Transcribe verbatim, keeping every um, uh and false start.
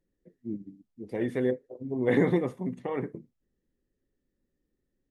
Y pues ahí se le los controles.